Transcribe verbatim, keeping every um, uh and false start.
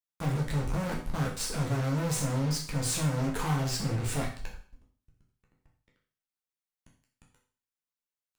of the component parts of enzymes concerning cause and effect.